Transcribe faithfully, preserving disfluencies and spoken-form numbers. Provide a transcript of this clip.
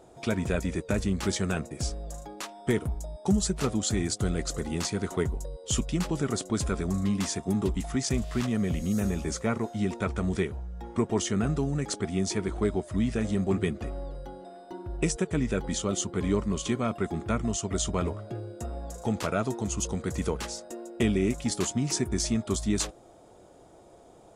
claridad y detalle impresionantes. Pero, ¿cómo se traduce esto en la experiencia de juego? Su tiempo de respuesta de un milisegundo y FreeSync Premium eliminan el desgarro y el tartamudeo, proporcionando una experiencia de juego fluida y envolvente. Esta calidad visual superior nos lleva a preguntarnos sobre su valor, comparado con sus competidores. L X dos mil setecientos diez